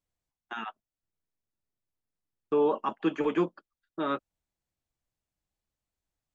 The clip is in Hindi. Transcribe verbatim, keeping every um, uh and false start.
हाँ, तो अब तो जो जो